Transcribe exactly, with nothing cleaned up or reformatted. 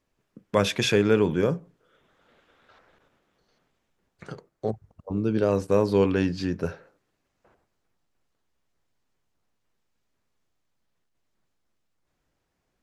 başka şeyler oluyor. O anda biraz daha zorlayıcıydı.